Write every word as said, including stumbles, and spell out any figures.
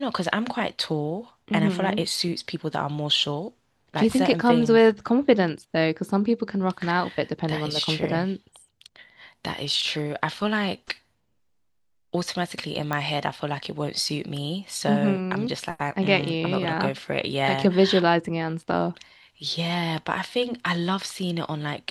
No, because I'm quite tall and I feel like Hmm. it suits people that are more short. Do you Like think it certain comes things. with confidence though? Because some people can rock an outfit depending That on the is true. confidence. That is true. I feel like automatically in my head, I feel like it won't suit me. So I'm Hmm. just like, I get mm, you, I'm not gonna yeah. go for it. Like Yeah. you're visualizing it and stuff. Yeah. But I think I love seeing it on like